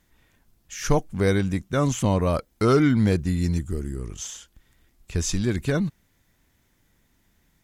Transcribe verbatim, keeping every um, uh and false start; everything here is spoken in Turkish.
şok verildikten sonra ölmediğini görüyoruz. Kesilirken